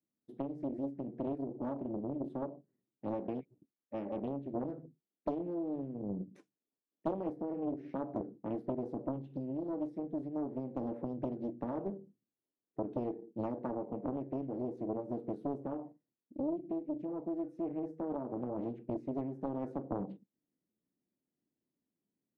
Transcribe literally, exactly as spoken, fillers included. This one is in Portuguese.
espírito existem três ou quatro no mundo só, ela é bem, é, é bem antigona. Tem, um, tem uma história meio chata a respeito dessa ponte, que em mil novecentos e noventa ela foi interditada, porque ela estava comprometendo ali a segurança das pessoas e tal, e teve, tinha uma coisa de ser restaurada. Não, a gente precisa restaurar essa ponte.